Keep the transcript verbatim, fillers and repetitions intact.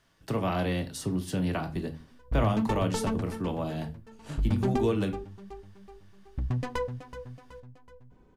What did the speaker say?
trovare soluzioni rapide. Però ancora oggi Stack Overflow è il Google